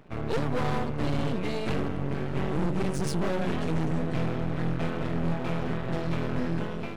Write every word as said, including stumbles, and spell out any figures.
It won't be me who gets us working.